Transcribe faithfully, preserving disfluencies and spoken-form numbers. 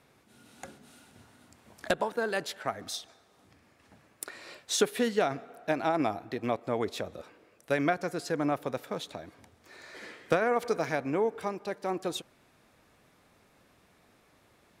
About the alleged crimes. Sofia and Anna did not know each other. They met at the seminar for the first time. Thereafter, they had no contact until